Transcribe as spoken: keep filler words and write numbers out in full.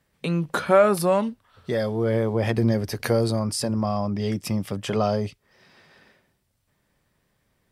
in Curzon. Yeah, we're we're heading over to Curzon Cinema on the eighteenth of July.